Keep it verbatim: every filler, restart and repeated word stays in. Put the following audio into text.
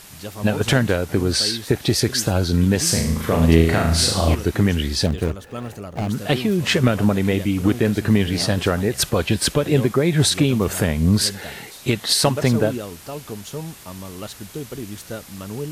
Now, it turned out there was fifty-six thousand missing from the accounts of the community centre. Um, a huge amount of money may be within the community centre and its budgets, but in the greater scheme of things, it's something that